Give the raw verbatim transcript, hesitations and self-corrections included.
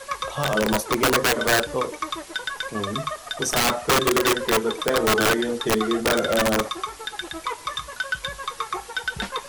और मस्ती के लिए कर रहा है तो तो साथ पे डिलीट कर सकते हैं वो रहेगी। फिर एक बार